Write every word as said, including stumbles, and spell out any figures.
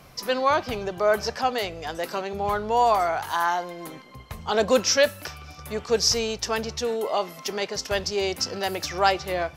It's been working. The birds are coming, and they're coming more and more. And on a good trip, you could see twenty-two of Jamaica's twenty-eight endemics right here.